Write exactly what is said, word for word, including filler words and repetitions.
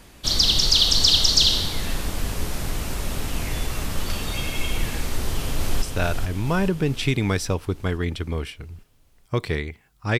That I might have been cheating myself with my range of motion. Okay, I